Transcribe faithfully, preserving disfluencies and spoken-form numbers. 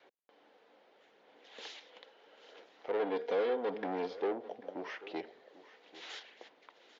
Пролетая над гнездом кукушки.